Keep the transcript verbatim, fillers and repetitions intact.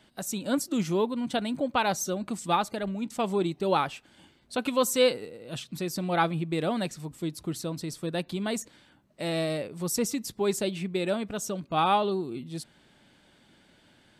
Assim, antes do jogo não tinha nem comparação, que o Vasco era muito favorito, eu acho. Só que você, acho, não sei se você morava em Ribeirão, né, que você foi de excursão, não sei se foi daqui, mas é, você se dispôs a sair de Ribeirão e ir para São Paulo... De...